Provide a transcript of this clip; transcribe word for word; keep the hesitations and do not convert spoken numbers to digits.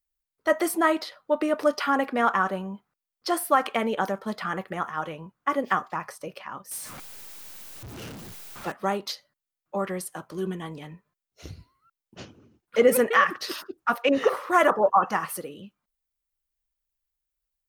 that this night will be a platonic male outing, just like any other platonic male outing at an Outback Steakhouse. But Wright orders a bloomin' onion. It is an act of incredible audacity.